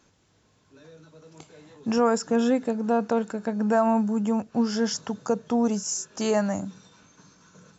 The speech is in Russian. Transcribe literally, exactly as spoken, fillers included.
джой скажи когда только когда мы будем уже штукатурить стены